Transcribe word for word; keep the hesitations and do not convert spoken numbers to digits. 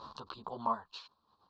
The People March.